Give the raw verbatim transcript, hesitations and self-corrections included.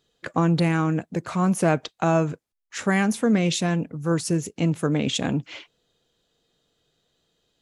on down the concept of transformation versus information.